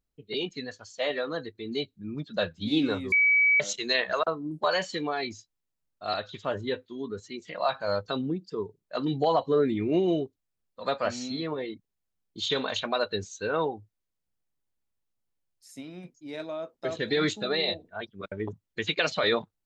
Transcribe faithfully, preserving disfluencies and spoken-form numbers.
Dependente nessa série, ela não é dependente muito da Dina, do Isso. S, né? Ela não parece mais a que fazia tudo, assim, sei lá, cara. Ela tá muito. Ela não bola plano nenhum, só vai pra Sim, cima e, e chama, é chamada atenção. sim, e ela tá Percebeu isso também? É? muito. Ai, que maravilha. Pensei que era só eu.